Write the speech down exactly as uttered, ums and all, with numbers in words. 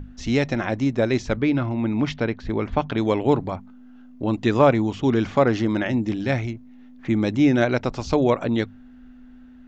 سيات عديدة ليس بينهم من مشترك سوى الفقر والغربة وانتظار وصول الفرج من عند الله في مدينة لا تتصور أن يكون